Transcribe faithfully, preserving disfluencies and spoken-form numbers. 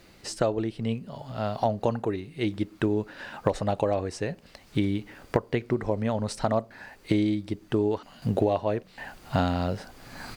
ইচ্ছাৱলীখিনিক অংকন কৰি এই গীতটো ৰচনা কৰা হৈছে। ই প্ৰত্যেকটো ধৰ্মীয় অনুষ্ঠানত এই গীতটো গোৱা হয়।